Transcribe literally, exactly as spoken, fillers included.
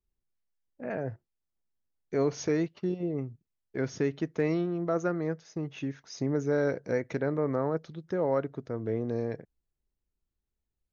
É, eu sei que eu sei que tem embasamento científico, sim, mas é, é, querendo ou não, é tudo teórico também, né?